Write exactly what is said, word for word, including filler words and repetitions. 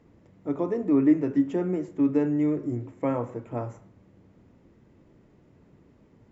according to Lin the teacher made student kneel in front of the class